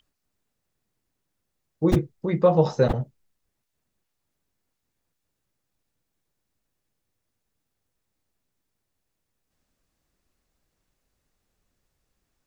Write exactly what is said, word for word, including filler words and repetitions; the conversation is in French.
Oui, oui, pas forcément.